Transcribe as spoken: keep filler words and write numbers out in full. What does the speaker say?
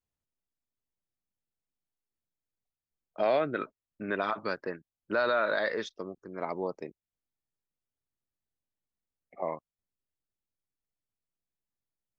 اه نل... نلعبها تاني. لا لا قشطة، ممكن نلعبوها تاني. اه.